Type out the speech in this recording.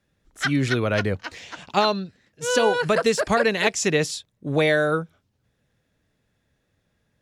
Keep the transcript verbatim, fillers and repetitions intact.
It's usually what I do. Um, so, but this part in Exodus where